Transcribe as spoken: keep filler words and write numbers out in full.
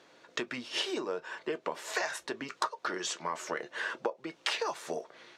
to be healers. They profess to be cookers, my friend. But be careful